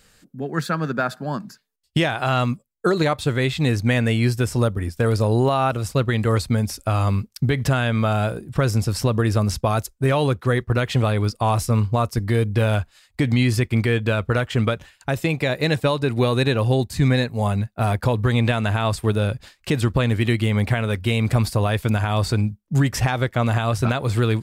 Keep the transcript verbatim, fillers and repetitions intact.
What were some of the best ones? Yeah. Um, early observation is, man, they used the celebrities. There was a lot of celebrity endorsements, um, big time uh, presence of celebrities on the spots. They all look great. Production value was awesome. Lots of good, uh, good music and good uh, production. But I think uh, N F L did well. They did a whole two minute one uh, called Bringing Down the House, where the kids were playing a video game and kind of the game comes to life in the house and wreaks havoc on the house. And that was really